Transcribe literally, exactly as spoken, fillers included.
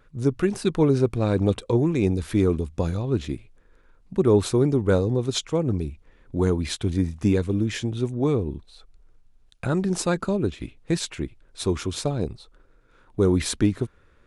The principle is applied not only in the field of biology, but also in the realm of astronomy, where we study the evolutions of worlds, and in psychology, history, social science, where we speak of